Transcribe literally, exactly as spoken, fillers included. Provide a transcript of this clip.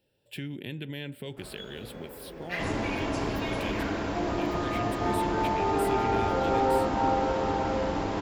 Two in-demand focus areas with strong operations research and decision analytics.